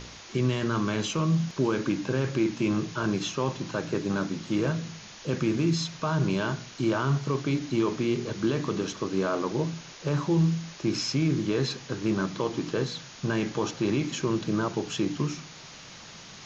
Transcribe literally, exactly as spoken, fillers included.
είναι ένα μέσον που επιτρέπει την ανισότητα και την αδικία, επειδή σπάνια οι άνθρωποι οι οποίοι εμπλέκονται στο διάλογο έχουν τις ίδιες δυνατότητες να υποστηρίξουν την άποψή τους